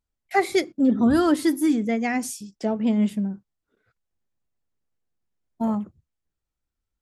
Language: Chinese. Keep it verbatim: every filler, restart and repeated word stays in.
他是你朋友是自己在家洗胶片是吗？哦